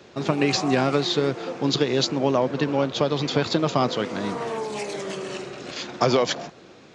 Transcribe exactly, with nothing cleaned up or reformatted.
Anfang nächsten Jahres äh, unsere ersten Rollout mit dem neuen zweitausendvierzehner Fahrzeug nehmen. Also auf